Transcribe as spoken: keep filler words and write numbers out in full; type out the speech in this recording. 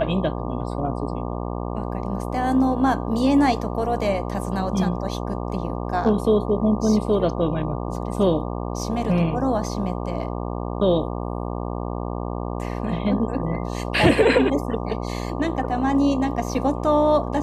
いいんだと思います、フランス人は。わかります。で、あの、まあ、見えないところで手綱をちゃんと引くっていうか、うん、そうそうそう、本当にそうだと思います。そう。締めるところは締めて。うん、そう。大変ですね。大変ですね。なんかたまになんか仕事だ